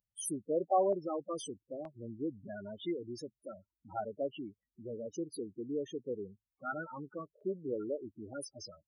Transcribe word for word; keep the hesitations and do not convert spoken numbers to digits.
Super power जावपाक सोदता म्हणजे ज्ञानाची अधिसत्ता भारताची जगाचेर चलतली अशे तरेन, कारण आमकां खूब व्हडलो इतिहास आसा.